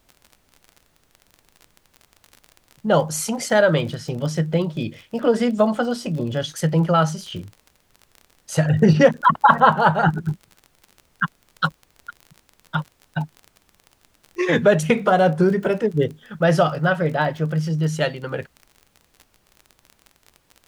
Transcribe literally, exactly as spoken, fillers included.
Não, sinceramente, assim, você tem que ir. Inclusive, vamos fazer o seguinte, acho que você tem que ir lá assistir. Sério. Vai ter que parar tudo e ir pra T V. Mas, ó, na verdade, eu preciso descer ali no mercado.